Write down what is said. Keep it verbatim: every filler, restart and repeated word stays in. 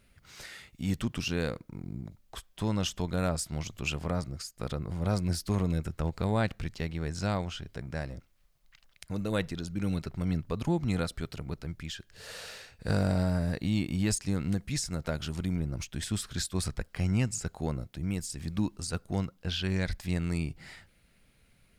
И тут уже кто на что гораст может уже в разных сторон, в разные стороны это толковать, притягивать за уши и так далее. Вот давайте разберем этот момент подробнее, раз Петр об этом пишет. И если написано также в Римлянам, что Иисус Христос это конец закона, то имеется в виду закон жертвенный.